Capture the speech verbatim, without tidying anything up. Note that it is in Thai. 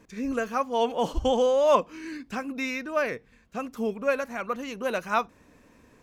จริงเหรอครับผมโอ้โหทั้งดีด้วยทั้งถูกด้วยและแถมลดให้อีกด้วยเหรอครับ